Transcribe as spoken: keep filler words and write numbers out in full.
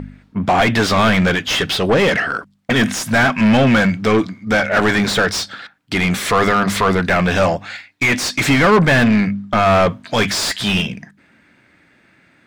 by design that it chips away at her. And it's that moment though that everything starts getting further and further down the hill. It's, if you've ever been uh, like skiing,